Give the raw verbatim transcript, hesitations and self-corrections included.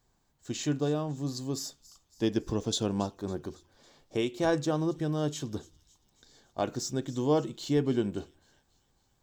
Fışırdayan vız vız, dedi Profesör McGonagall. Heykel canlanıp yana açıldı. Arkasındaki duvar ikiye bölündü.